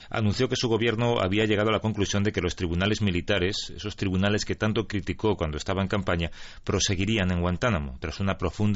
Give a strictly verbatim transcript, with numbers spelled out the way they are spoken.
anunció que su gobierno había llegado a la conclusión de que los tribunales militares, esos tribunales que tanto criticó cuando estaba en campaña, proseguirían en Guantánamo, tras una profunda